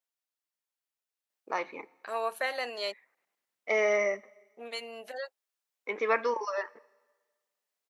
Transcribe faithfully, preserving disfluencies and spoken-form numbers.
لايف يعني. هو فعلا يعني آه، من فعلا انتي برضو